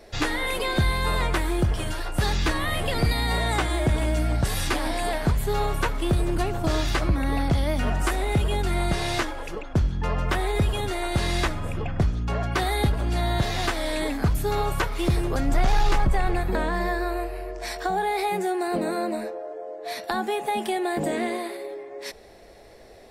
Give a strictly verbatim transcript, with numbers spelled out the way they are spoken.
I'll be thanking my dad.